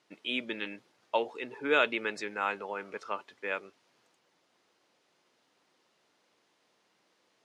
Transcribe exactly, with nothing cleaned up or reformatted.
Ebenen auch in höherdimensionalen Räumen betrachtet werden.